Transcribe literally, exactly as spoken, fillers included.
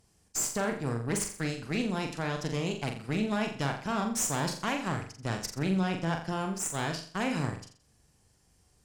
Start your risk-free Greenlight trial today at greenlight.com slash iHeart. That's greenlight.com slash iHeart.